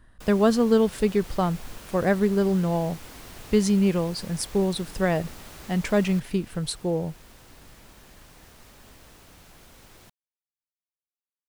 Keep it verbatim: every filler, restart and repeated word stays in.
There was a little figure plump for every little knoll, busy needles and spools of thread, and trudging feet from school.